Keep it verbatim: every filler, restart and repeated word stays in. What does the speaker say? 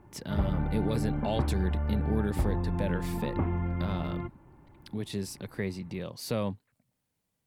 um, it wasn't altered in order for it to better fit, um, which is a crazy deal. So